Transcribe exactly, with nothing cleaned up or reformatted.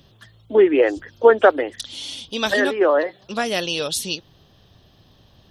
Muy bien, cuéntame. Imagino, vaya lío, ¿eh? Vaya lío, sí.